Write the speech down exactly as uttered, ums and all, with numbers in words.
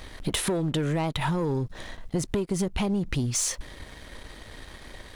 It formed a red hole as big as a penny piece.